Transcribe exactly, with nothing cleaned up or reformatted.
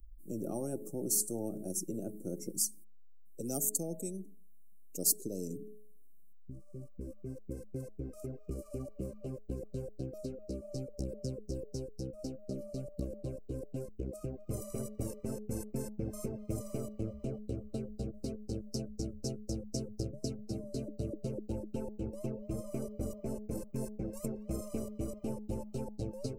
in the Aria Pro Store as in-app purchase. Enough talking, just playing.